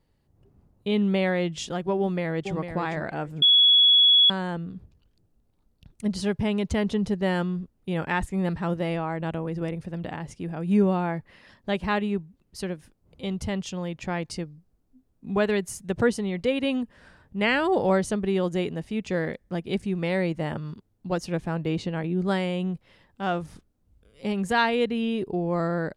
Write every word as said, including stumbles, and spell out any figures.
in marriage, like what will marriage will require marriage of um and just sort of paying attention to them, you know, asking them how they are, not always waiting for them to ask you how you are. Like, how do you sort of intentionally try to, whether it's the person you're dating now or somebody you'll date in the future, like if you marry them, what sort of foundation are you laying of anxiety or